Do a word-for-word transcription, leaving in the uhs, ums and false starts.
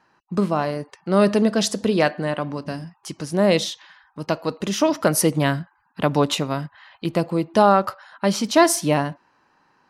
Бывает. Но это, мне кажется, приятная работа. Типа, знаешь, вот так вот пришел в конце дня рабочего и такой: так, а сейчас я